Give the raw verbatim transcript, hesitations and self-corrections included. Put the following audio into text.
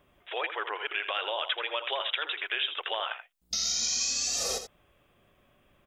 Void where prohibited by law. twenty-one plus. Terms and conditions apply.